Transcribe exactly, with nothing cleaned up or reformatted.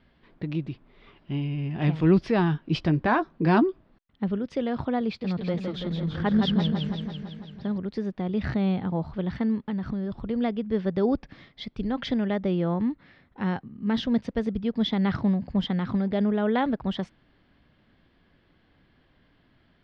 תגידי, האבולוציה השתנתה גם? האבולוציה לא יכולה להשתנות בעשר שנים, חד משמעית. האבולוציה זה תהליך ארוך, ולכן אנחנו יכולים להגיד בוודאות שתינוק שנולד היום, מה שהוא מצפה זה בדיוק כמו שאנחנו, כמו שאנחנו הגענו לעולם, וכמו שה...